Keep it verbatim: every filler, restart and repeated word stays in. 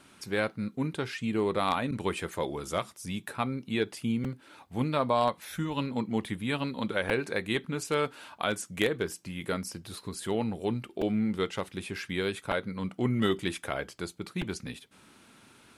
werden Unterschiede oder Einbrüche verursacht. Sie kann ihr Team wunderbar führen und motivieren und erhält Ergebnisse, als gäbe es die ganze Diskussion rund um wirtschaftliche Schwierigkeiten und Unmöglichkeit des Betriebes nicht.